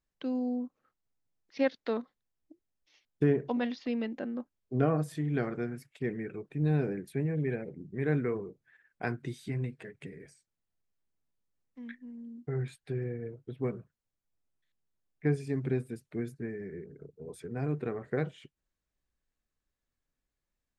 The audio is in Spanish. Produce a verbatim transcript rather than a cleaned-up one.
Tú, ¿cierto? Sí, ¿O me lo estoy inventando? no, sí, la verdad es que mi rutina del sueño, mira, mira lo antihigiénica que es. Ujú. Este, pues bueno, casi siempre es después de o cenar o trabajar.